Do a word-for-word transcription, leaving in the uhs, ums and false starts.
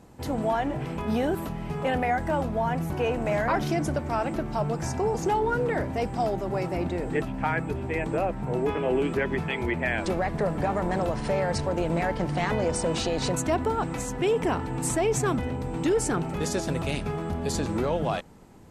To one youth in America wants gay marriage. Our kids are the product of public schools. No wonder they poll the way they do. It's time to stand up or we're going to lose everything we have. Director of Governmental Affairs for the American Family Association. Step up, speak up, say something, do something. This isn't a game. This is real life.